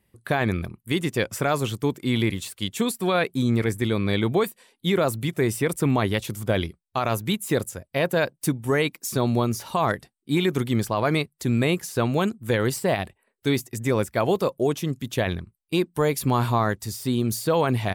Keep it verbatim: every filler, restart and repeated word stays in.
каменным. Видите, сразу же тут и лирические чувства, и неразделенная любовь, и разбитое сердце маячит вдали. А разбить сердце — это to break someone's heart, или, другими словами, to make someone very sad, то есть сделать кого-то очень печальным. It breaks my heart to see him so unhappy.